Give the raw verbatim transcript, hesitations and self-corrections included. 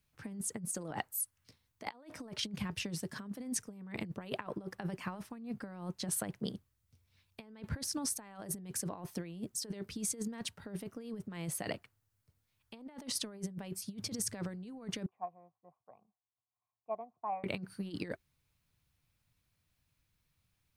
prints, and silhouettes. The L A collection captures the confidence, glamour, and bright outlook of a California girl just like me. And my personal style is a mix of all three, so their pieces match perfectly with my aesthetic. And Other Stories invites you to discover new wardrobe treasures this spring. Get inspired and create your